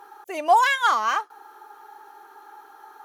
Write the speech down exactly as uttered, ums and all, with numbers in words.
สีม่วงเหรอ